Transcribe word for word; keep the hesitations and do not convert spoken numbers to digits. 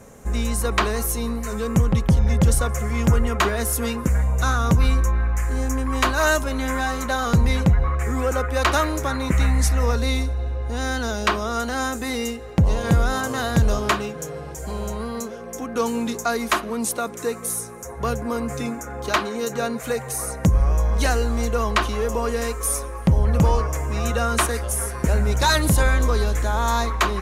These a blessing, and you know the kill just a pre when your breast swing. Ah we, you make me love when you ride on me. Roll up your tongue, funny things slowly. And I wanna be here and I lonely. Mm. Put down the iPhone, stop text. Bad man thing, Canadian flex. Girl, me don't care about your ex. Only about weed and sex. Girl, me concerned about your tight.